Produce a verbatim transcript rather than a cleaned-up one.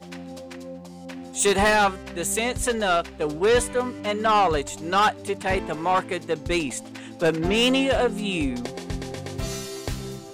should have the sense enough, the wisdom and knowledge not to take the mark of the beast. But many of you